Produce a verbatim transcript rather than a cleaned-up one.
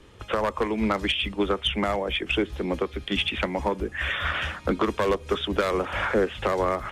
Cała kolumna wyścigu zatrzymała się, wszyscy motocykliści, samochody. Grupa Lotto Soudal stała